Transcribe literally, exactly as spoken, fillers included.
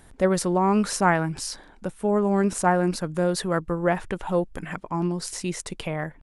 There was a long silence, the forlorn silence of those who are bereft of hope and have almost ceased to care.